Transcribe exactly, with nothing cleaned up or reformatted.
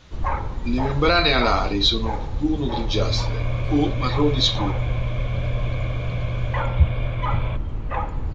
Le membrane alari sono bruno-grigiastre o marroni scure.